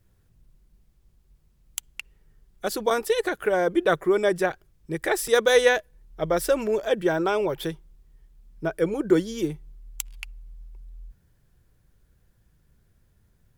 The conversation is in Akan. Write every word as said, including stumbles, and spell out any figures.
Asubɔnten kakraa bi da kuro n'agya. Ne kɛseɛ bɛyɛ abasamu aduanan nwɔtwe, na emu dɔ yie.